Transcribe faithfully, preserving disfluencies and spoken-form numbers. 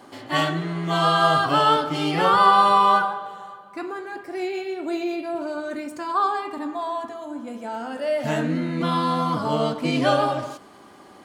Emma Hakia. Gemana kriwi go ristai gramodo yare. Emma Hakia.